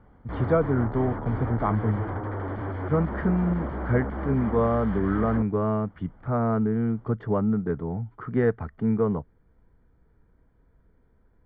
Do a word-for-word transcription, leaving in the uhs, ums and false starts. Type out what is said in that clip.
기자들도 검사들도 안 보입니다. 그런 큰 갈등과 논란과 비판을 거쳐왔는데도 크게 바뀐 건 없.